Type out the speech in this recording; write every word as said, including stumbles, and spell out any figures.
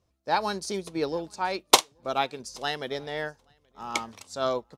That one seems to be a little tight, but I can slam it in there. Um, so